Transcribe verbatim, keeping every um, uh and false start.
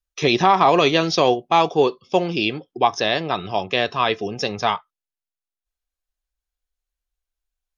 其他考慮因素包括風險或者銀行嘅貸款政策。